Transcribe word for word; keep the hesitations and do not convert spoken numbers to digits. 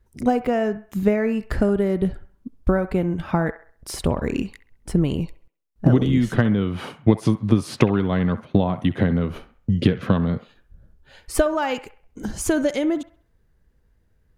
like a very coded broken heart story to me. What least. do you kind of, what's the, the storyline or plot you kind of get from it? So like, so the image